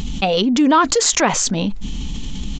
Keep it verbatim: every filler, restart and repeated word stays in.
A. Do not distress me.